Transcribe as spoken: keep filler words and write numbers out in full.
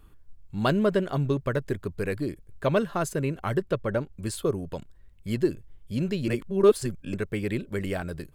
மன்மதன் அம்பு படத்திற்குப் பிறகு கமல்ஹாசனின் அடுத்த படம் விஸ்வரூபம், இது இந்தியில் என்ற பெயரில் வெளியானது.